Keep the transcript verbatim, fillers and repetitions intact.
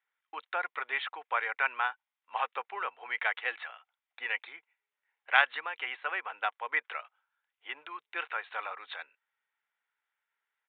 उत्तर प्रदेशको पर्यटनमा महत्त्वपूर्ण भूमिका खेल्छ, किनकि राज्यमा केही सबैभन्दा पवित्र हिन्दू तीर्थस्थलहरू छन्।